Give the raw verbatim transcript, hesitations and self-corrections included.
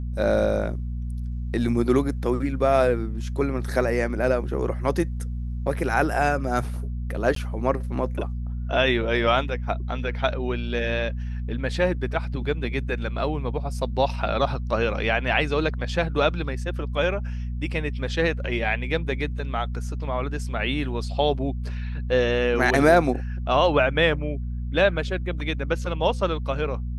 آه المونولوج الطويل بقى، مش كل ما اتخلق يعمل قلق مش هيروح ناطط واكل علقه ما كلاش حمار في مطلع. ايوه ايوه، عندك حق عندك حق. والمشاهد بتاعته جامده جدا. لما اول ما بوحه الصباح راح القاهره، يعني عايز اقول لك مشاهده قبل ما يسافر القاهره دي كانت مشاهد يعني جامده جدا، مع قصته مع ولاد اسماعيل واصحابه آه مع وال... امامه اه وعمامه. لا مشاهد جامده جدا. بس لما وصل القاهره